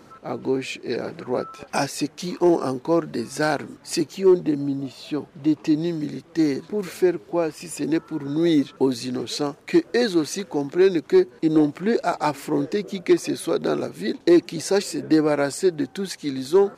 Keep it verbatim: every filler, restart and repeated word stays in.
à gauche et à droite, à ceux qui ont encore des armes, ceux qui ont des munitions, des tenues militaires, pour faire quoi si ce n'est pour nuire aux innocents, que eux aussi comprennent qu'ils n'ont plus à affronter qui que ce soit dans la ville et qu'ils sachent se débarrasser de tout ce qu'ils ont